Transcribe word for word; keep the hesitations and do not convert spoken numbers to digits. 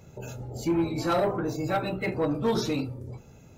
civilizado precisamente conduce